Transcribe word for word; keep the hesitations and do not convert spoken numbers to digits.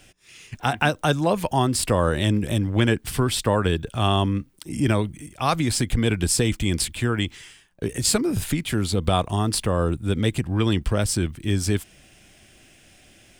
I, I love OnStar, and, and when it first started, um, you know, obviously committed to safety and security. Some of the features about OnStar that make it really impressive is if